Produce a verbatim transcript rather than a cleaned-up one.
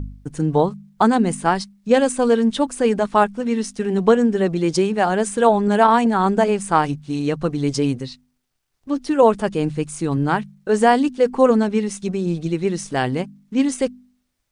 yanıtın bol, ana mesaj, yarasaların çok sayıda farklı virüs türünü barındırabileceği ve ara sıra onlara aynı anda ev sahipliği yapabileceğidir. Bu tür ortak enfeksiyonlar, özellikle koronavirüs gibi ilgili virüslerle, virüse